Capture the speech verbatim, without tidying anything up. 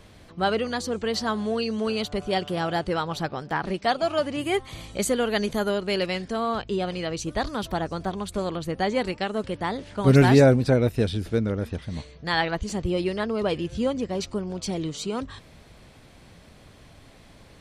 Va a haber una sorpresa muy, muy especial que ahora te vamos a contar. Ricardo Rodríguez es el organizador del evento y ha venido a visitarnos para contarnos todos los detalles. Ricardo, ¿qué tal? ¿Cómo Buenos estás? días, muchas gracias. Estupendo, gracias, Gemma. Nada, gracias a ti. Hoy una nueva edición, llegáis con mucha ilusión.